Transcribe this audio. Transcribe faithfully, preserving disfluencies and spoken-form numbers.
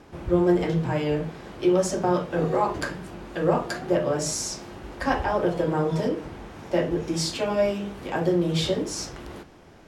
Roman Empire. It was about a rock, a rock that was cut out of the mountain that would destroy the other nations.